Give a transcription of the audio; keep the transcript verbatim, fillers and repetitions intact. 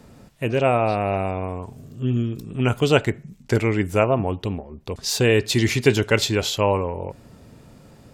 ed era un, una cosa che terrorizzava molto molto. Se ci riuscite a giocarci da solo,